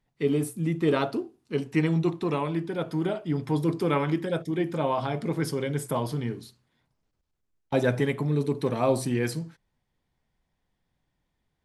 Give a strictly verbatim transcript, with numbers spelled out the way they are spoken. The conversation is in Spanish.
Él es literato, él tiene un doctorado en literatura y un postdoctorado en literatura y trabaja de profesor en Estados Unidos. Allá tiene como los doctorados y eso.